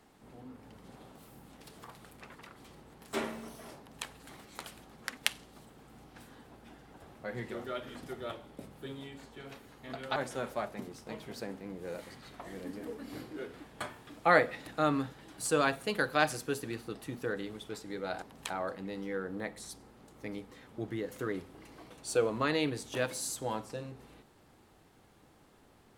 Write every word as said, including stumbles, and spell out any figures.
Alright, here you go. Got, you still got thingies, Jeff? I still have five thingies. Thanks for saying thingies. That was a good idea. Good. Alright, um, so I think our class is supposed to be until two thirty. We're supposed to be about an hour, and then your next thingy will be at three. So uh, my name is Jeff Swanson.